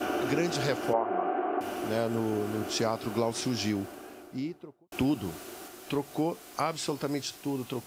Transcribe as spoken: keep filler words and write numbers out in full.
grande reforma, né, no, no Teatro Glaucio Gil. E trocou tudo, trocou absolutamente tudo, trocou